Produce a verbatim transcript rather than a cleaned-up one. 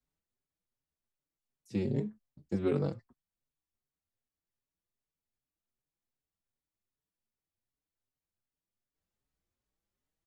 Sí, es verdad.